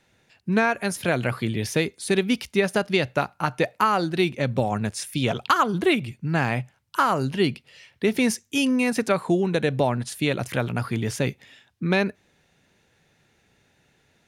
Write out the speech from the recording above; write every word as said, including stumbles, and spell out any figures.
När ens föräldrar skiljer sig så är det viktigaste att veta att det aldrig är barnets fel. Aldrig! Nej, aldrig. Det finns ingen situation där det är barnets fel att föräldrarna skiljer sig. Men